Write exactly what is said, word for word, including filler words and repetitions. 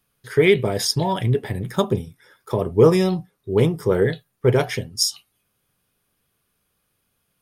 created by a small independent company called William Winckler Productions.